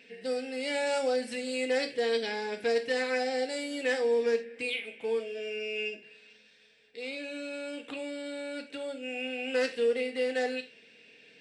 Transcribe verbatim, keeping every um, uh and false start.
الدنيا وزينتها فتعالين أمتعكن إن كنتن تردن